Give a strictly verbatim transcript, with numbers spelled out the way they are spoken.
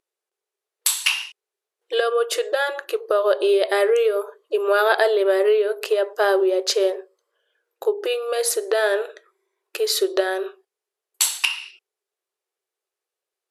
Lobo Sudan kipoko iye aryo i mwaka alip aryo ki apar wiye acel. Kuping me Sudan ki Sudan.